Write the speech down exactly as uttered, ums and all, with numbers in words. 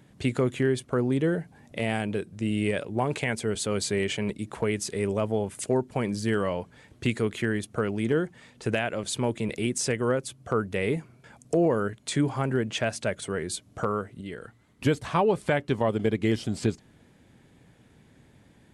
picocures per liter, and the Lung Cancer Association equates a level of four point oh picocuries per liter to that of smoking eight cigarettes per day or two hundred chest x-rays per year. Just how effective are the mitigation systems?